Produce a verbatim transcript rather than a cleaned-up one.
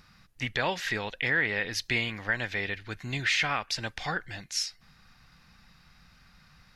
The Belfield area is being renovated with new shops and apartments.